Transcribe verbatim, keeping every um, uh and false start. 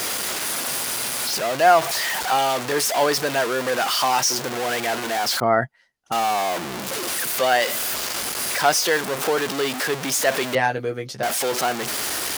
So no, um, there's always been that rumor that Haas has been wanting out of NASCAR. Um, but Custer reportedly could be stepping down and moving to that full-time